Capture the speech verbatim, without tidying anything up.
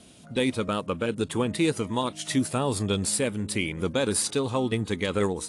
Date about the bed: the twentieth of March two thousand seventeen. The bed is still holding together, or